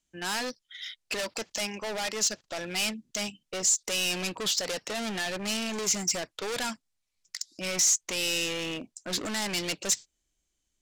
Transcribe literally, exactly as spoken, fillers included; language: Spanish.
personal. Creo que tengo varias actualmente. Este, me gustaría terminar mi licenciatura. Este, es una de mis metas